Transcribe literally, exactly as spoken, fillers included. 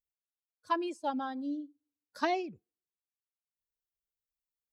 神様に帰る。